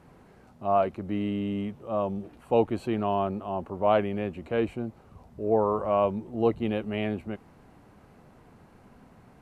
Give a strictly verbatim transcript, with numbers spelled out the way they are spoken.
Uh, it could be um, focusing on, on providing education or um, looking at management